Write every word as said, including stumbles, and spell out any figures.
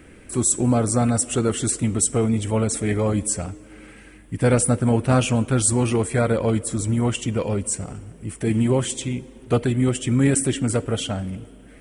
Chrystus umarł za nas przede wszystkim, by spełnić wolę swojego Ojca. I teraz na tym ołtarzu On też złoży ofiarę Ojcu z miłości do Ojca. I w tej miłości, do tej miłości my jesteśmy zapraszani.